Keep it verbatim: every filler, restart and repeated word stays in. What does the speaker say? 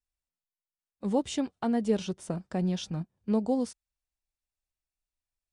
В общем, она держится, конечно, но голос